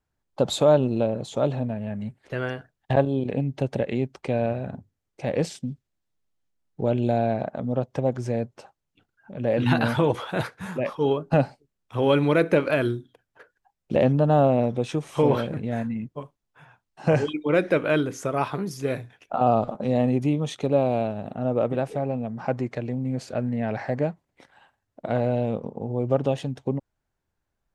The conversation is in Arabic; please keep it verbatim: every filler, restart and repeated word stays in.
طب سؤال سؤال هنا يعني، تمام. هل انت ترقيت ك كاسم، ولا مرتبك زاد؟ لا، لان هو لا هو هو المرتب قل. لان انا بشوف هو آه، يعني هو المرتب قل الصراحة، مش زاد. اه يعني دي مشكلة انا بقابلها فعلا لما حد يكلمني يسألني على حاجة. آه وبرضه عشان تكون